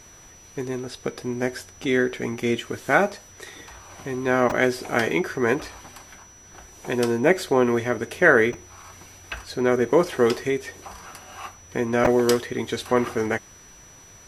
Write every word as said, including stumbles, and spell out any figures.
And then let's put the next gear to engage with that. And now as I increment, and then the next one we have the carry, so now they both rotate, and now we're rotating just one for the next.